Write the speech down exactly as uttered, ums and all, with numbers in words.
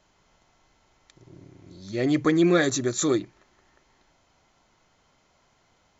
Я не понимаю тебя, Цой.